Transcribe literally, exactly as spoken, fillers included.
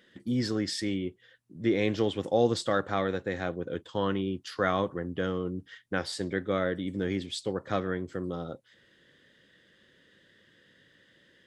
Easily see the Angels with all the star power that they have with Ohtani, Trout, Rendon, now Syndergaard, even though he's still recovering from uh,